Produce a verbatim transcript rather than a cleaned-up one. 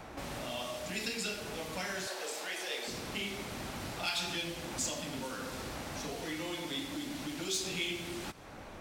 Uh, three things that requires is three things: heat, oxygen, something to burn. So what we're doing, we, we reduce the heat,